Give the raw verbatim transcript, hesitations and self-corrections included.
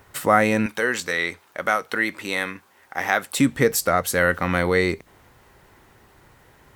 fly in Thursday about three p.m. I have two pit stops, Eric, on my way.